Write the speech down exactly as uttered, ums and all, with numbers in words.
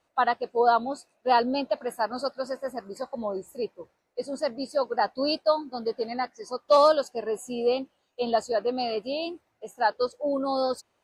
para que podamos realmente prestar nosotros este servicio como distrito. Es un servicio gratuito donde tienen acceso todos los que residen en la ciudad de Medellín, estratos uno, dos